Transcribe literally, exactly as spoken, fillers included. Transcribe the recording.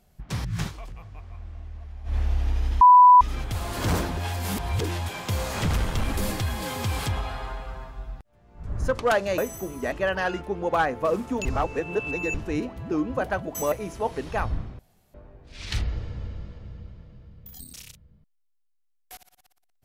Subscribe ngay cùng giải Garena Liên Quân Mobile và ấn chuông để báo về nít miễn phí, tưởng và trang phục mới eSports đỉnh cao.